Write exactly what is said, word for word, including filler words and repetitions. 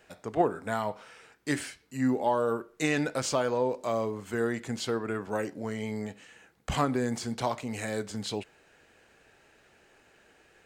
at the border. Now, if you are in a silo of very conservative right-wing pundits and talking heads and social